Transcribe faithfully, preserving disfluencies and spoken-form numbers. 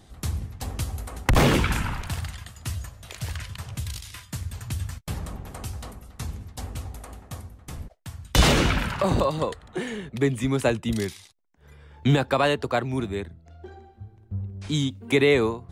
Oh, vencimos al Timer. Me acaba de tocar Murder. Y creo